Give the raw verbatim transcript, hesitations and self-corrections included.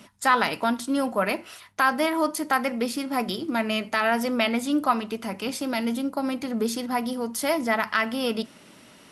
চালায়, কন্টিনিউ করে, তাদের হচ্ছে তাদের বেশিরভাগই মানে তারা যে ম্যানেজিং কমিটি থাকে সেই ম্যানেজিং কমিটির বেশিরভাগই হচ্ছে যারা আগে এডিক্ট